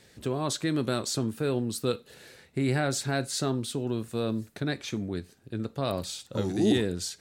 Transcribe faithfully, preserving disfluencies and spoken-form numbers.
to ask him about some films that he has had some sort of um, connection with in the past, over Ooh. the years.